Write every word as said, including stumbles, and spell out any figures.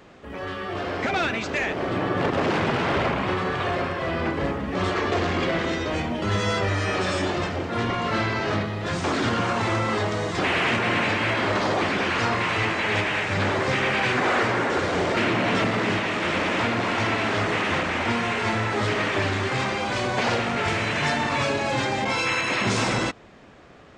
Come on, he's dead.